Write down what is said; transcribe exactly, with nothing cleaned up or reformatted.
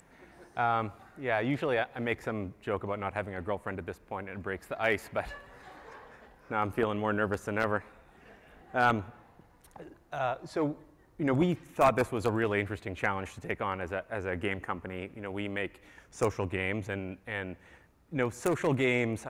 Um, yeah, usually I, I make some joke about not having a girlfriend at this point and it breaks the ice, but now I'm feeling more nervous than ever. Um, uh, so, you know, we thought this was a really interesting challenge to take on as a, as a game company. You know, we make social games, and, and you know, social games